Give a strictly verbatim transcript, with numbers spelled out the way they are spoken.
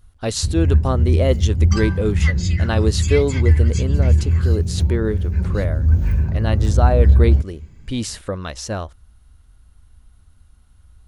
I stood upon the edge of the great ocean, and I was filled with an inarticulate spirit of prayer, and I desired greatly peace from myself.